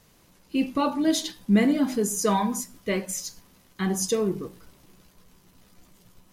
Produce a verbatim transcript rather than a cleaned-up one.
He published many of his songs, texts, and a storybook.